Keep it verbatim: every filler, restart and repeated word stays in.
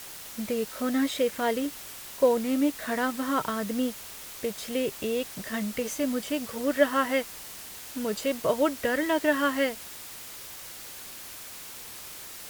देखो ना शेफाली, कोने में खड़ा वह आदमी पिछले एक घंटे से मुझे घूर रहा है। मुझे बहुत डर लग रहा है।